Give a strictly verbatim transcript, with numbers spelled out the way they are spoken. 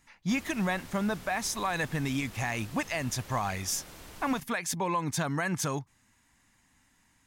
You can rent from the best lineup in the U K with Enterprise. And with flexible long-term rental,